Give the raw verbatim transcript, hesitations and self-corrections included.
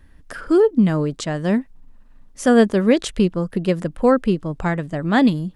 could know each other so that the rich people could give the poor people part of their money,